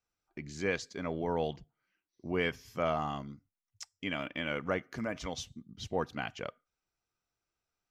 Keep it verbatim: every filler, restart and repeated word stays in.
exist in a world with, um, you know, in a right conventional sports matchup.